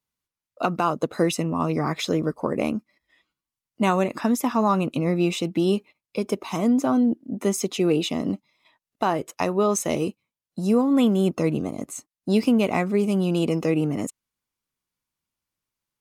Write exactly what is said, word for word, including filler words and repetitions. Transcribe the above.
about the person while you're actually recording. Now, when it comes to how long an interview should be, it depends on the situation. But I will say, you only need thirty minutes. You can get everything you need in thirty minutes.